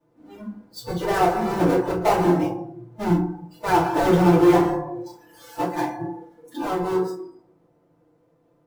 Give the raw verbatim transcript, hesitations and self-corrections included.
Switch it out and put that in there. Hmm. Wow, that was an idea. Okay. I'll move.